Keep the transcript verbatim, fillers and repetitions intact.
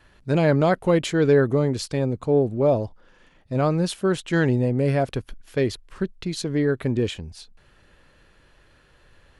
then I am not quite sure they are going to stand the cold well, and on this first journey they may have to face pretty severe conditions.